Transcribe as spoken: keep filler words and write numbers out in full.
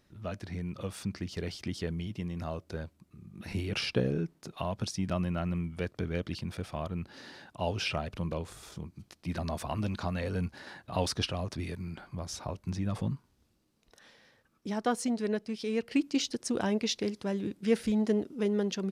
weiterhin öffentlich-rechtliche Medieninhalte herstellt, aber sie dann in einem wettbewerblichen Verfahren ausschreibt und auf, die dann auf anderen Kanälen ausgestrahlt werden. Was halten Sie davon? Ja, da sind wir natürlich eher kritisch dazu eingestellt, weil wir finden, wenn man schon